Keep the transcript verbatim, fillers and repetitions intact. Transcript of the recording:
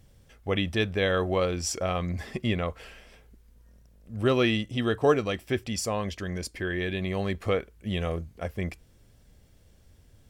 What he did there was, um, you know, really, he recorded like fifty songs during this period, and he only put, you know, I think